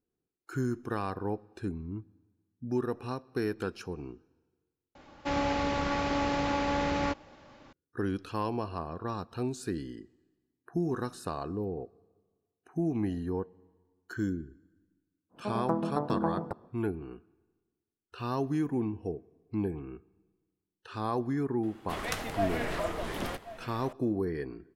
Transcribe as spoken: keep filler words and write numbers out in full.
คือปรารภถึงบุรพเปตชนหรือท้าวมหาราชทั้งสี่ผู้รักษาโลกผู้มียศคือท้าวทัตตรัตน์หนึ่งท้าววิรุณหกหนึ่งท้าววิรูปักษ์หนึ่งท้าวกุเวน